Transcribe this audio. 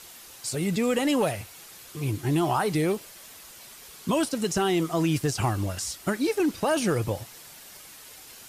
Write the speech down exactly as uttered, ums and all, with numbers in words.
So you do it anyway. I mean, I know I do. Most of the time, a leaf is harmless, or even pleasurable.